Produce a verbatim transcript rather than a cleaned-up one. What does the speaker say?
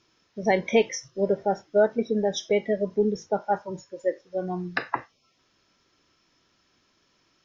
Sein Text wurde fast wörtlich in das spätere Bundesverfassungsgesetz übernommen.